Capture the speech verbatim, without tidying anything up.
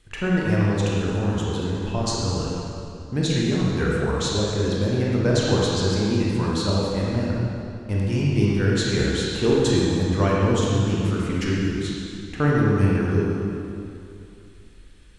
Returning animals to their owners was an impossibility. Mister Young, therefore, selected as many of the best horses as he needed for himself and men, and game being very scarce, killed two and dried most of the meat for future use, turning the remainder loose.